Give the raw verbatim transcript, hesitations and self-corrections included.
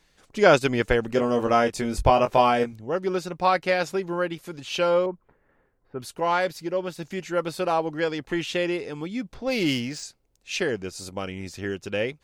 Would you guys do me a favor? Get on over to iTunes, Spotify, wherever you listen to podcasts. Leave them ready for the show. Subscribe to get over to a future episode. I will greatly appreciate it. And will you please share this with somebody who needs to hear it today?